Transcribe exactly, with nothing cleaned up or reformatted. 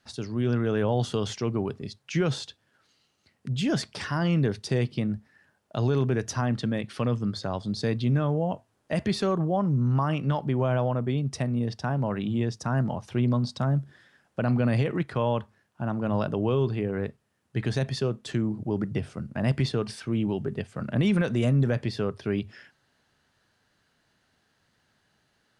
investors really, really also struggle with is just, just kind of taking a little bit of time to make fun of themselves and say, do you know what? Episode one might not be where I want to be in ten years' time or a year's time or three months' time, but I'm going to hit record and I'm going to let the world hear it, because episode two will be different and episode three will be different. And even at the end of episode three,